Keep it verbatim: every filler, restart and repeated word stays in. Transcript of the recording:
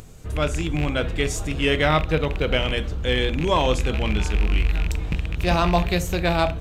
Etwa siebenhundert Gäste hier gehabt, Herr Doktor Bernett, äh, nur aus der Bundesrepublik. Wir haben auch Gäste gehabt